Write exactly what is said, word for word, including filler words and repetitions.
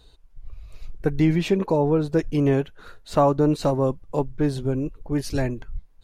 The division covers the inner, southern suburb of Brisbane, Queensland.